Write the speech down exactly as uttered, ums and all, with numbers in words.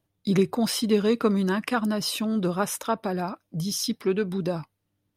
Il est considéré comme une incarnation de Rastrapala, disciple de Bouddha.